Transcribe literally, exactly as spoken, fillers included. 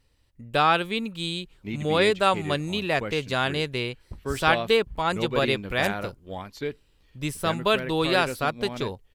Darwin गी मोए दा मन्नी लैते जाने दे साढे पंज ब'रे परैंत्त दिसंबर दो ज्हार सत्त च